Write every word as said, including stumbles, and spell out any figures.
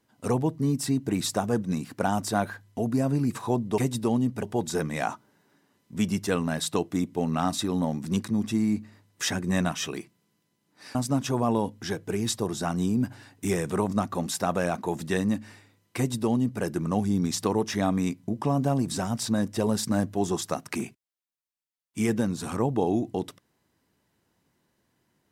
Robotníci pri stavebných prácach objavili vchod do keď doň pro podzemia. Viditeľné stopy po násilnom vniknutí však nenašli. Naznačovalo, že priestor za ním je v rovnakom stave ako v deň, keď doň pred mnohými storočiami ukladali vzácne telesné pozostatky. Jeden z hrobov od